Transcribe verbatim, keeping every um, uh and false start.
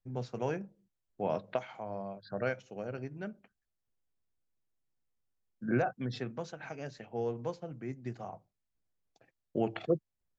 بصلاية وأقطعها شرايح صغيرة جدا. لا، مش البصل حاجة أساسية، هو البصل بيدي طعم. وتحط